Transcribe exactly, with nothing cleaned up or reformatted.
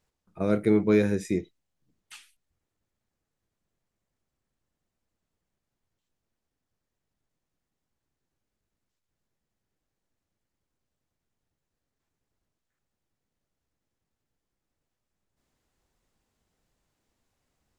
A ver qué me podías decir.